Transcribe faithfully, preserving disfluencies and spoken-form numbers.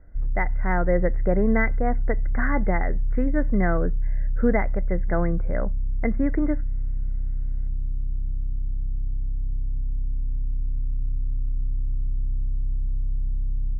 that child is that's getting that gift, but God does. Jesus knows who that gift is going to. And so you can just